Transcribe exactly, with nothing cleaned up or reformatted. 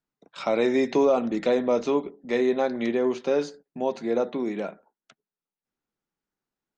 Jarri ditudan bikain batzuk, gehienak nire ustez, motz geratu dira.